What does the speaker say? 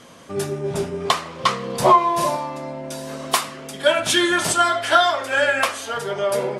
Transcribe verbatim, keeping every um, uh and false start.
You gotta chew yourself cold and suck it on.